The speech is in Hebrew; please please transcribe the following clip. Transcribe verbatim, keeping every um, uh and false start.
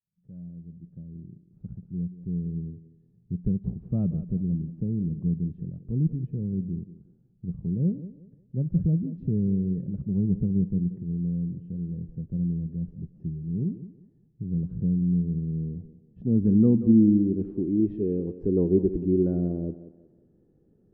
אז הבדיקה היא הופכת להיות יותר תכופה בהתאם לממצאים, לגודל של הפוליפים שהורידו וכו'. גם צריך להגיד שאנחנו רואים יותר ויותר מקרים היום של סרטן המעי הגס בצעירים, ולכן ישנו איזה לובי רפואי שרוצה להוריד את גיל